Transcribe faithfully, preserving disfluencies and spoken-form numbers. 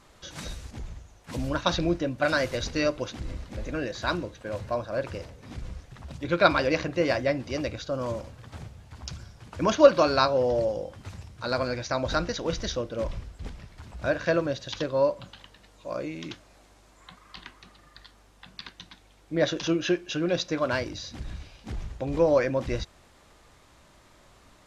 como una fase muy temprana de testeo, pues metieron el sandbox. Pero vamos a ver que... yo creo que la mayoría de gente ya, ya entiende que esto no... ¿Hemos vuelto al lago... al lago en el que estábamos antes? ¿O este es otro? A ver, hello, me estrego. Ay. Mira, soy, soy, soy un estego nice. Pongo emotes.